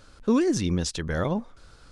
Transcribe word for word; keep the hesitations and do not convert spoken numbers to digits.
Who is he, Mister Barrow?